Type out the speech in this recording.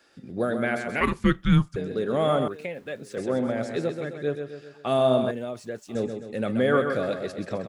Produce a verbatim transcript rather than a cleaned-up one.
wearing masks are not effective. Then later on, recant that and said wearing masks is effective. Um, and obviously that's, you know, in America, it's become